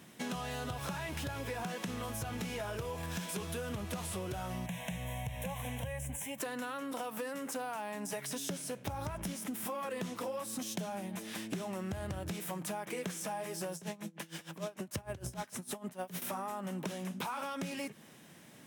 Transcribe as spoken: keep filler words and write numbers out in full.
Neuer noch Einklang, wir halten uns am Dialog, so dünn und doch so lang. Doch in Dresden zieht ein anderer Winter ein, sächsische Separatisten vor dem großen Stein. Junge Männer, die vom Tag X heiser singen, wollten Teile Sachsens unter Fahnen bringen. Paramilitär